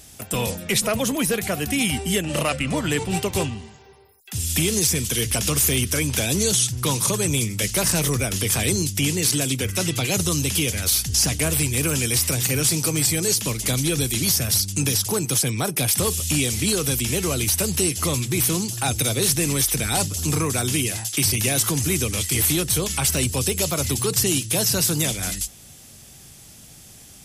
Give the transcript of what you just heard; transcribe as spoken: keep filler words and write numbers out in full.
Estamos muy cerca de ti y en rapimueble punto com. ¿Tienes entre catorce y treinta años? Con Jovenin de Caja Rural de Jaén tienes la libertad de pagar donde quieras, sacar dinero en el extranjero sin comisiones por cambio de divisas, descuentos en marcas top y envío de dinero al instante con Bizum a través de nuestra app Rural Vía. Y si ya has cumplido los dieciocho, hasta hipoteca para tu coche y casa soñada.